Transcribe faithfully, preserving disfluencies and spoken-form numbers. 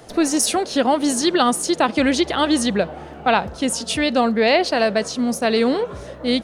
Exposition qui rend visible un site archéologique invisible, voilà, qui est situé dans le Buëch, à la Bâtie Mont-Saléon, et